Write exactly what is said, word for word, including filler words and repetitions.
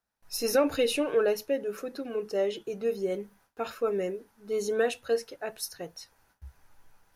Ces impressions ont l'aspect de photomontages et deviennent, parfois même, des images presque abstraites.